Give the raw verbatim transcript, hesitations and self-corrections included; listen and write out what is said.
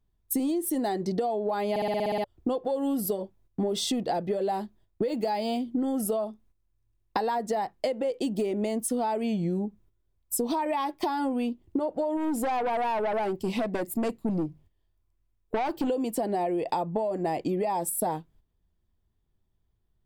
tinye isi na ndịda ọwụwa anyanwụ n'okporo ụzọ Moshood Abiola wee ganye n'ụzọ Alaja ebe ị ga-eme ntụgharị U. Tụgharịa aka nri n'okporo ụzọ awara awara nke Herbert Mekuli kwọọ kilomita narị abụọ na iri asaa.